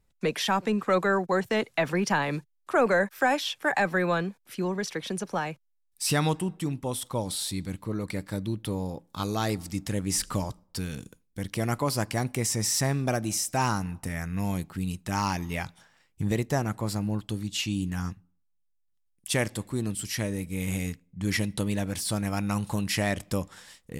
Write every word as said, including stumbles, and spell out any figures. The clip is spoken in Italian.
make shopping Kroger worth it every time. Kroger, fresh for everyone. Fuel restrictions apply. Siamo tutti un po' scossi per quello che è accaduto al live di Travis Scott, perché è una cosa che, anche se sembra distante a noi qui in Italia, in verità è una cosa molto vicina. Certo, qui non succede che duecentomila persone vanno a un concerto, eh,